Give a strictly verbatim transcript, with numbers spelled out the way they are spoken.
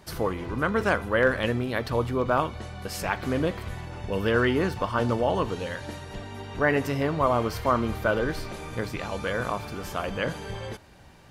For you. Remember that rare enemy I told you about? The Sack Mimic? Well, there he is, behind the wall over there. Ran into him while I was farming feathers. There's the owlbear off to the side there.